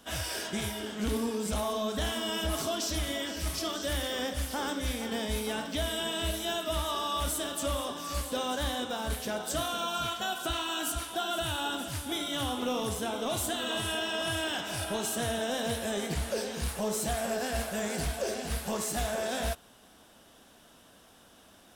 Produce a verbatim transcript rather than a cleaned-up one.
این روزا دل خوشی شده همینه، یک گریه واسه تو داره برکت تا نفس دارم میام روزت حسین حسین حسین حسین